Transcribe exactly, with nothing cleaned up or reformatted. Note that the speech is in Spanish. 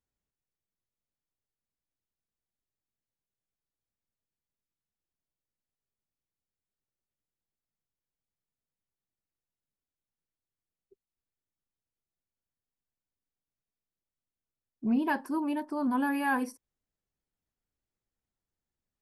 Mira tú, mira tú, no lo había visto.